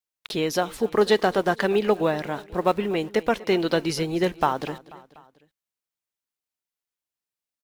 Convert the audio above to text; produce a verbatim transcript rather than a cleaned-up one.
chiesa fu progettata da Camillo Guerra, probabilmente partendo da disegni del padre.